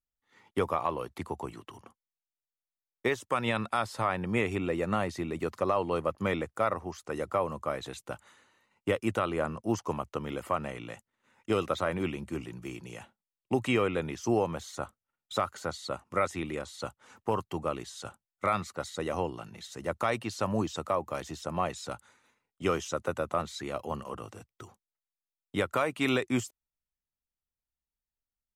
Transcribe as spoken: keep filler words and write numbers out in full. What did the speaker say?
joka aloitti koko jutun. Espanjan Ashain miehille ja naisille, jotka lauloivat meille Karhusta ja Kaunokaisesta, ja Italian uskomattomille faneille, joilta sain yllin kyllin viiniä. Lukijoilleni Suomessa, Saksassa, Brasiliassa, Portugalissa, Ranskassa ja Hollannissa ja kaikissa muissa kaukaisissa maissa, joissa tätä tanssia on odotettu. Ja kaikille ystäville,